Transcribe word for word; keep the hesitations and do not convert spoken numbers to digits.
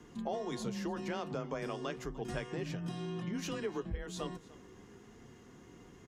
Always a short job done by an electrical technician, usually to repair something.